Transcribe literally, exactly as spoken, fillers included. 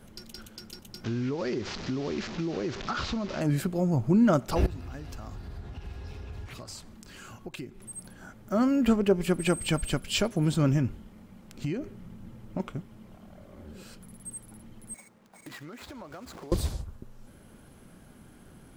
Läuft, läuft, läuft. achthunderteins. Wie viel brauchen wir? hunderttausend, Alter. Krass. Okay. Ähm, chop, chop, chop, chop, chop, chop, chop. Wo müssen wir denn hin? Hier? Okay. Ich möchte mal ganz kurz...